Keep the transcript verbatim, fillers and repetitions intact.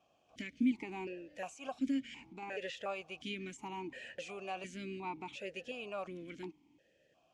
تکمیل کردن تحصیل خود به رشته‌های دیگه مثلا ژورنالیسم و بخش‌های دیگه اینا رو آوردن.